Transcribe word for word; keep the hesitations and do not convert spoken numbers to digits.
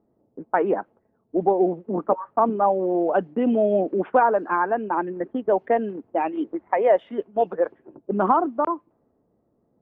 الحقيقه، وتواصلنا وقدموا وفعلا اعلنا عن النتيجه، وكان يعني الحقيقه شيء مبهر. النهارده